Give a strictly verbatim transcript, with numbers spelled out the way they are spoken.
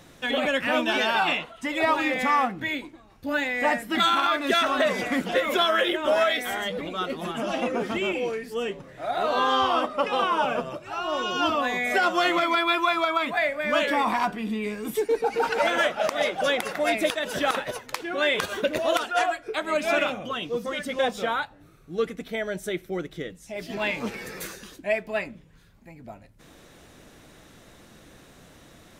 You better clean that out. Dig it out with your tongue. B. Plan. That's the kindness on it. It's already moist. All right, hold on, hold on. Jeez, like, oh God! Oh, stop! Wait, wait, wait, wait, wait, wait, wait! Wait, wait, Look wait. how happy he is. Wait, wait, wait, Blaine! Before you take that shot, Blaine, hold on, Every, everyone, shut up, Blaine! Before you take that shot, look at the camera and say "for the kids." Hey, Blaine. Hey, Blaine. Think about it.